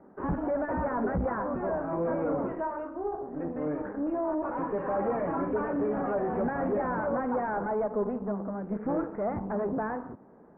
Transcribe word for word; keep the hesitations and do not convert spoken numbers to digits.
C'est Madia, Madia. C'est dans le bourg. C'était païen, c'était une tradition païenne. Madia, Madia, Madia Covid, donc du fourc, hein, avec base.